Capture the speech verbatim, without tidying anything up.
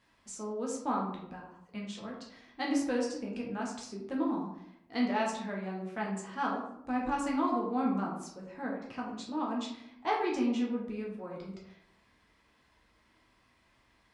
vessel was fond of Bath, in short, and disposed to think it must suit them all. And as to her young friend's health, by passing all the warm months with her at Kellynch Lodge, every danger would be avoided,